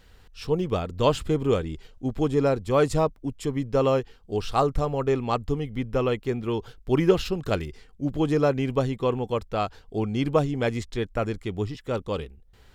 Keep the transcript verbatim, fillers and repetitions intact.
শনিবার দশ ফেব্রুয়ারি উপজেলার জয়ঝাপ উচ্চ বিদ্যালয় ও সালথা মডেল মাধ্যমিক বিদ্যালয় কেন্দ্র পরিদর্শনকালে উপজেলা নির্বাহী কর্মকর্তা ও নির্বাহী ম্যাজিস্ট্রেট তাদেরকে বহিষ্কার করেন